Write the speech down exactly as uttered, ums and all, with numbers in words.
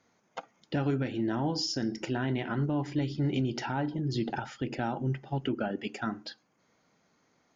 Darüber hinaus sind kleine Anbauflächen in Italien, Südafrika und Portugal bekannt.